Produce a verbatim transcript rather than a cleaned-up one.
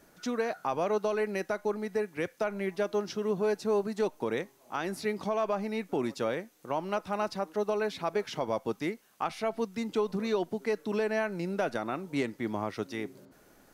জুড়ে আবারও দলের নেতাকর্মীদের গ্রেপ্তার নির্যাতন শুরু হয়েছে অভিযোগ করে আইন শৃঙ্খলা বাহিনীর পরিচয়ে রমনা থানা ছাত্রদলের সাবেক সভাপতি আশরাফ উদ্দিন চৌধুরী অপুকে তুলে নেয়ার নিন্দা জানান বিএনপি মহাসচিব।